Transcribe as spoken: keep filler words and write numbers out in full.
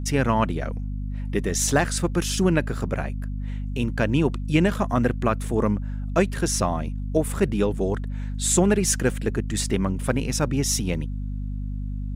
Radio. Dit is slegs vir persoonlike gebruik en kan nie op enige ander platform uitgesaai of gedeel word sonder die skriftelike toestemming van die S A B C nie.